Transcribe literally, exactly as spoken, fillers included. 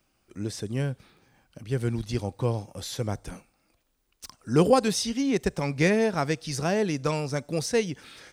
le Seigneur eh bien, veut nous dire encore ce matin. Le roi de Syrie était en guerre avec Israël et dans un conseil